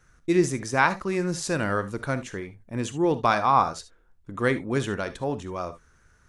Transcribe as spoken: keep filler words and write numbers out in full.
It is exactly in the center of the country and is ruled by Oz, the great wizard I told you of.